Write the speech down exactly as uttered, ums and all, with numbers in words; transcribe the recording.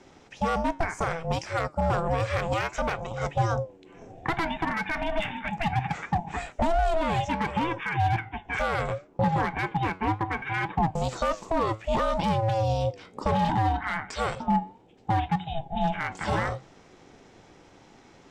พี่อ้อมไม่ปรึกษาไหมคะคุณหมอว่าหายากขนาดไหนคะพี่อ้อมก็ตอนนี้สมาร์ทไม่มีไม่มีเลยใช่ไหมค่ะก่อนหน้าที่อยากได้ก็เป็นห้าถุงในครอบครัวพี่อ้อมเองมีคนมีค่ะค่ะมีก็ทีมีค่ะ